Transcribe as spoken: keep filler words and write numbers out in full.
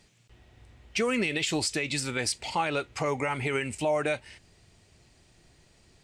During the initial stages of this pilot program here in Florida,